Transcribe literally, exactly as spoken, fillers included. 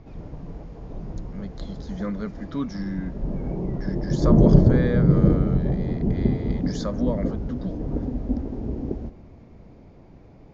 mais qui, qui viendrait plutôt du, du, du savoir-faire euh, et, et du savoir en fait tout court.